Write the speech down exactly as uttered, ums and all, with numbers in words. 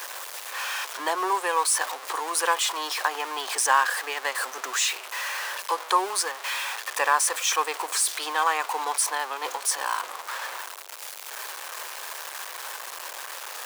Nemluvilo se o průzračných a jemných záchvěvech v duši, o touze, která se v člověku vzpínala jako mocné vlny oceánu.